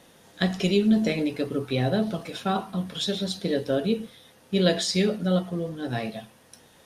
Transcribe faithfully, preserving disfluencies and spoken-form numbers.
Adquirir una tècnica apropiada pel que fa al procés respiratori i l'acció de la columna d'aire.